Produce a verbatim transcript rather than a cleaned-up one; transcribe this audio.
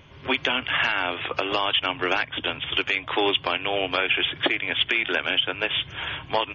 We don't have a large number of accidents that are being caused by normal motorists exceeding a speed limit, and this modern